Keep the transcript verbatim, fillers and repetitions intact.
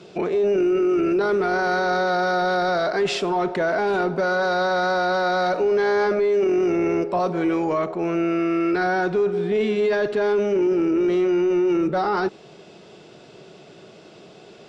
وإنما أشرك آباؤنا من قبل وكنا ذرية من بعد